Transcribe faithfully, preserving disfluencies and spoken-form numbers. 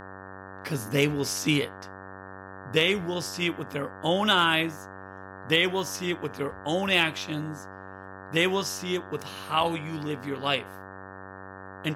because they will see it. They will see it with their own eyes. They will see it with their own actions. They will see it with how you live your life. And